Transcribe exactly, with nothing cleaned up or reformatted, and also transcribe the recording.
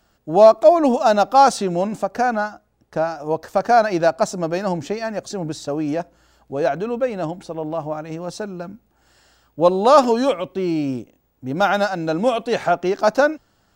وقوله أنا قاسم فكان فكان إذا قسم بينهم شيئا يقسم بالسوية ويعدل بينهم صلى الله عليه وسلم. والله يعطي بمعنى أن المعطي حقيقة